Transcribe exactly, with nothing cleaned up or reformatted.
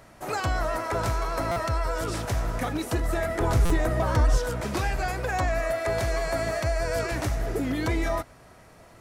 Znaš, kad mi srce podsjepaš, gledaj me.